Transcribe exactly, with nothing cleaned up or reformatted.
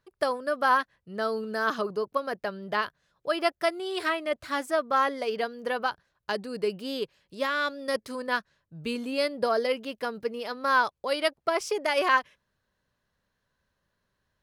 ꯇꯧꯅꯕ ꯅꯧꯅ ꯍꯧꯗꯣꯛꯄ ꯃꯇꯝꯗ ꯑꯣꯏꯔꯛꯀꯅꯤ ꯍꯥꯏꯅ ꯊꯥꯖꯕ ꯂꯩꯔꯝꯗ꯭ꯔꯕ ꯑꯗꯨꯗꯒꯤ ꯌꯥꯝꯅ ꯊꯨꯅ ꯕꯤꯂꯤꯌꯟ ꯗꯣꯂꯔꯒꯤ ꯀꯝꯄꯅꯤ ꯑꯃ ꯑꯣꯏꯔꯛꯄ ꯑꯁꯤꯗ ꯑꯩꯍꯥꯛ